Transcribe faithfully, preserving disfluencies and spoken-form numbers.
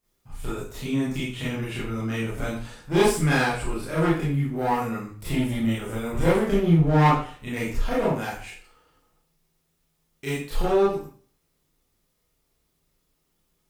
for the T N T Championship in the main event. This match was everything you want in a T V main event. It was everything you want in a title match. It told